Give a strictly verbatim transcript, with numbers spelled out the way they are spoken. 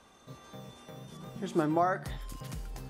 Here's my mark.